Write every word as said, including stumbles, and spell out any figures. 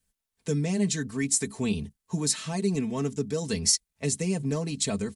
The manager greets the queen, who was hiding in one of the buildings, as they have known each other